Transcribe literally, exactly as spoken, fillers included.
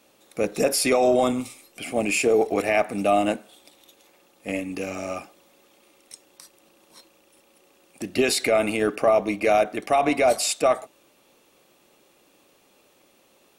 But that's the old one. Just wanted to show what, what happened on it. And uh, the disc on here probably got, it probably got stuck